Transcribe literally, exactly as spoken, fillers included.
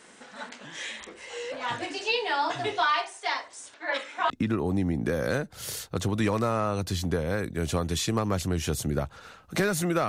Yeah, but did you know the five steps for 일오님인데 저보다 연하 같으신데 저한테 심한 말씀해 주셨습니다. 괜찮습니다.